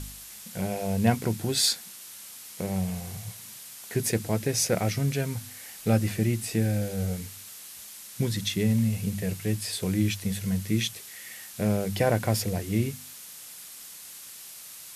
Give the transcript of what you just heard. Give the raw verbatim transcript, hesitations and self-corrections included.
ne-am propus cât se poate să ajungem la diferiți muzicieni, interpreți, soliști, instrumentiști, chiar acasă la ei,